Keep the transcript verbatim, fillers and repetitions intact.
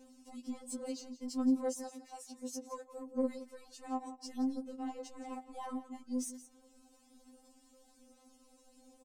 Free cancellation to twenty-four seven customer support for worry-free travel. Download the Viator app now and use it.